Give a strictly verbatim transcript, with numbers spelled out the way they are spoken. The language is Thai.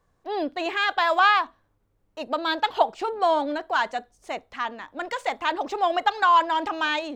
อืมตีห้าแปลว่าอีกประมาณตั้งหกชั่วโมงนะกว่าจะเสร็จทันอ่ะมันก็เสร็จทันหกชั่วโมงไม่ต้องนอนนอนทำไม